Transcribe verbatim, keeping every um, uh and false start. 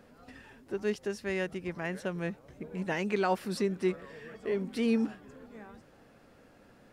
Dadurch, dass wir ja die gemeinsame hineingelaufen sind, die, im Team.